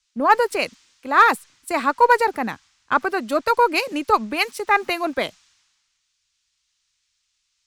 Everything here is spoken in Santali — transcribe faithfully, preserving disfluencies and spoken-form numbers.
ᱱᱚᱶᱟ ᱫᱚ ᱪᱮᱫ ᱠᱞᱟᱥ ᱥᱮ ᱦᱟᱠᱚ ᱵᱟᱡᱟᱨ ᱠᱟᱱᱟ ? ᱟᱯᱮ ᱫᱚ ᱡᱚᱛᱚ ᱠᱚᱜᱮ ᱱᱤᱛᱚᱜ ᱵᱮᱧᱪ ᱪᱮᱛᱟᱱ ᱛᱮᱸᱜᱚᱱ ᱯᱮ !